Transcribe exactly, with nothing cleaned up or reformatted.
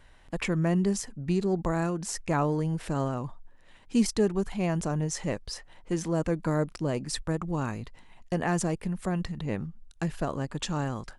a tremendous, beetle-browed, scowling fellow. He stood with hands on his hips, his leather-garbed legs spread wide, and as I confronted him, I felt like a child.